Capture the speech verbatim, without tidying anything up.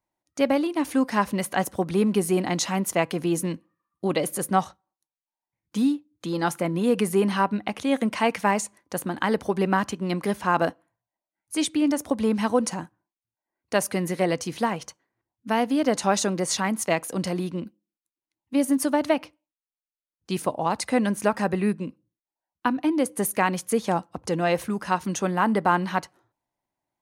Der Berliner Flughafen ist als Problem gesehen ein Scheinswerk gewesen. Oder ist es noch? Die, die ihn aus der Nähe gesehen haben, erklären kalkweiß, dass man alle Problematiken im Griff habe. Sie spielen das Problem herunter. Das können sie relativ leicht, weil wir der Täuschung des Scheinswerks unterliegen. Wir sind zu weit weg. Die vor Ort können uns locker belügen. Am Ende ist es gar nicht sicher, ob der neue Flughafen schon Landebahnen hat